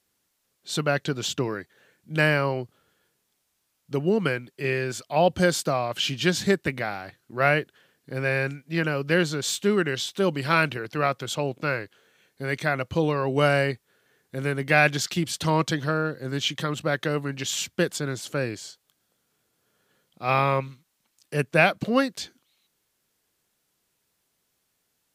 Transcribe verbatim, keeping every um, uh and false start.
So back to the story. Now, the woman is all pissed off. She just hit the guy, right? And then, you know, there's a stewardess still behind her throughout this whole thing. And they kind of pull her away. And then the guy just keeps taunting her. And then she comes back over and just spits in his face. Um, at that point,